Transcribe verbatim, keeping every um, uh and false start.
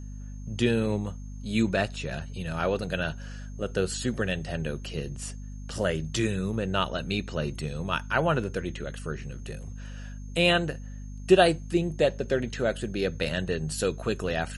Doom, you betcha. You know, I wasn't going to let those Super Nintendo kids play Doom and not let me play Doom. I, I wanted the thirty-two X version of Doom. And did I think that the thirty-two X would be abandoned so quickly after